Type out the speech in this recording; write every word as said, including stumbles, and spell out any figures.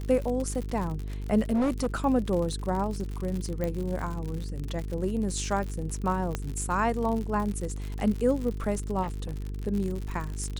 They all sat down, and amid the Commodore's growls at Grim's irregular hours, and Jacquelina's shrugs and smiles and sidelong glances and ill-repressed laughter, the meal passed.